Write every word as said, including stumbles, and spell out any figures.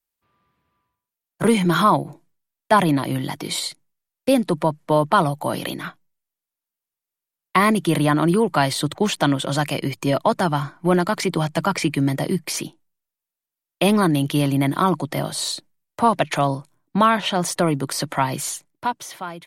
Ryhmä Hau. Tarinayllätys. Pentu poppoo palokoirina. Äänikirjan on julkaissut kustannusosakeyhtiö Otava vuonna kaksituhattakaksikymmentäyksi. Englanninkielinen alkuteos Paw Patrol Marshall Storybook Surprise Pups Fight